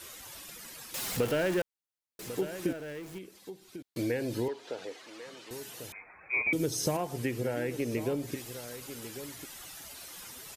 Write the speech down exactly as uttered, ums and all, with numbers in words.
बताया जा बताया जा रहा है कि उक्त मेन रोड का है मेन रोड का जो में साफ दिख रहा है कि निगम दिख रहा है कि निगम